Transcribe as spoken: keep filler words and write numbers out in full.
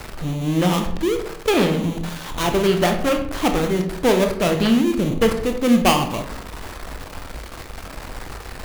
Naughty thing! I believe that great cupboard is full of sardines and biscuits and baubles.